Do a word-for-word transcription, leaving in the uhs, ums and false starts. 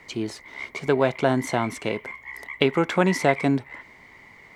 to the wetland soundscape. April twenty-second,